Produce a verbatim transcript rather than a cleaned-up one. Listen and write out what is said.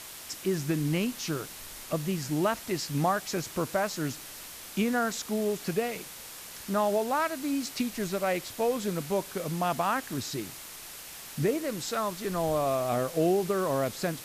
is the nature of these leftist Marxist professors in our schools today. Now, a lot of these teachers that I expose in the book of Mobocracy, they themselves, you know, uh, are older or have since